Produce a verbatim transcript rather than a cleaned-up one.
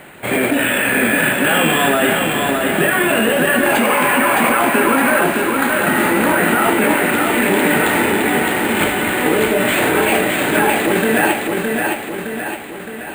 Now I'm all like, I'm all like, there it is, there it is, south it, look at this, north, south it, where's the, where's the neck, where's the neck, where's the neck?